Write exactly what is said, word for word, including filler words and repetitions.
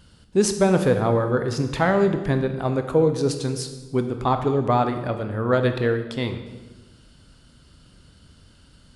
This benefit, however, is entirely dependent on the coexistence with the popular body of an hereditary king.